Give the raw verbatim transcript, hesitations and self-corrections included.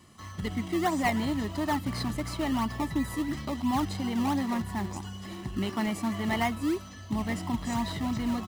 Depuis plusieurs années, le taux d'infections sexuellement transmissibles augmente chez les moins de vingt-cinq ans. Méconnaissance des maladies, mauvaise compréhension des modes